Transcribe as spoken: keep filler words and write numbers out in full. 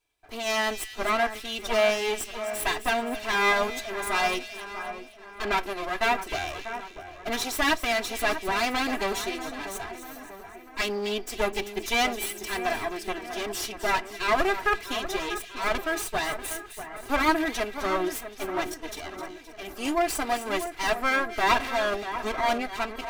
pants, put on our P Js, sat down on the couch, and was like, I'm not going to work out today. And then she sat there and she's like, why am I negotiating with myself? I need to go get to the gym. This is the time that I always go to the gym. She got out of her P Js, out of her sweats, put on her gym clothes, and went to the gym. And if you are someone who has ever got home, put on your comfy